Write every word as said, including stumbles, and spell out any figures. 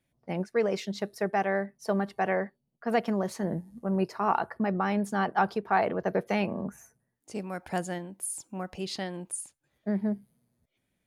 things. Relationships are better, so much better, because I can listen when we talk. My mind's not occupied with other things. So you have more presence, more patience. Mm-hmm.